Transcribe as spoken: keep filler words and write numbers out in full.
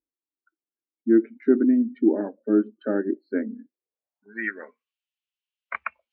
You're contributing to our first target segment. Zero.